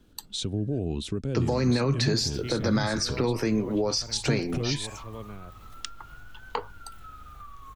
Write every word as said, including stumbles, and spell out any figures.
Civil wars, rebellions. The boy noticed that the man's clothing was strange.